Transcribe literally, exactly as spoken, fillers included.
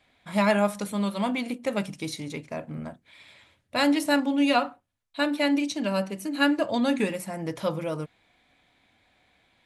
Her hafta sonu o zaman birlikte vakit geçirecekler bunlar. Bence sen bunu yap. Hem kendi için rahat etsin hem de ona göre sen de tavır alır.